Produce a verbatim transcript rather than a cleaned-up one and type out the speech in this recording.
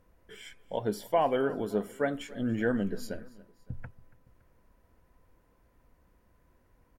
while his father was of French and German descent.